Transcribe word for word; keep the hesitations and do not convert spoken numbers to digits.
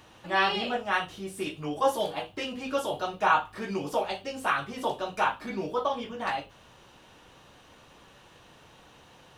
งานนี้มันงานทีสิทธ์หนูก็ส่ง acting พี่ก็ส่งกำกับคือหนูส่ง acting สามพี่ส่งกำกับคือหนูก็ต้องมีพื้นฐาน